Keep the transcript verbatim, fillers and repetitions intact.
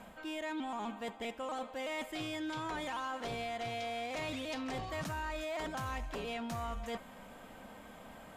किर मोहब्बत को पेशीनो आवे रे ये मितवाए लाके मोहब्बत